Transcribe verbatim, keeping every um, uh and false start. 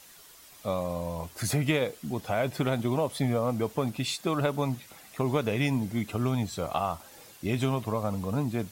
어, 두세 개, 뭐, 다이어트를 한 적은 없습니다만 몇 번 이렇게 시도를 해본 결과 내린 그 결론이 있어요. 아, 예전으로 돌아가는 거는 이제